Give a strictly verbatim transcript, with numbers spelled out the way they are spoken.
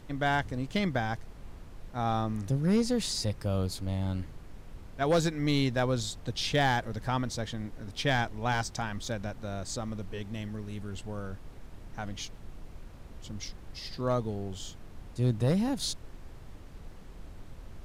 came back, and he came back. Um, the Rays are sickos, man. That wasn't me. That was the chat or the comment section. The chat last time said that the some of the big name relievers were having sh- some sh- struggles. Dude, they have. St-